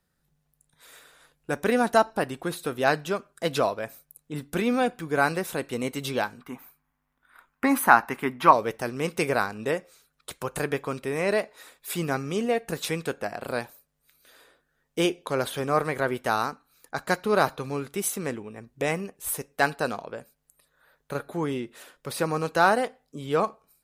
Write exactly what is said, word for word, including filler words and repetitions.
La prima tappa di questo viaggio è Giove, il primo e più grande fra i pianeti giganti. Pensate che Giove è talmente grande che potrebbe contenere fino a milletrecento terre e, con la sua enorme gravità, ha catturato moltissime lune, ben settantanove, tra cui possiamo notare Io,